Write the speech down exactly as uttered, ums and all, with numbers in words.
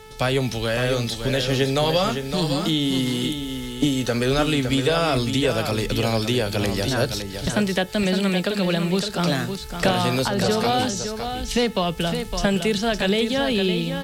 espai on poder doncs, conèixer gent nova i, i també donar-li vida al dia de Calella, durant el dia a Calella, saps? Aquesta entitat també és una mica el que volem buscar, que els joves fer poble, sentir-se de Calella i